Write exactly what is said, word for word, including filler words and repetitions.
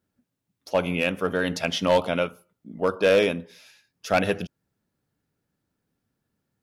plugging in for a very intentional kind of work day and trying to hit the